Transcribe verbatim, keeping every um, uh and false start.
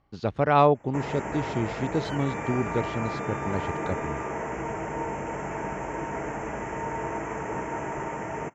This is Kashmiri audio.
ظفر آو کنۄہ شیتھ تہٕ شیشیٖتھ منٛز دوٗردرشنس پٮ۪ٹھ نشر کرنہٕ۔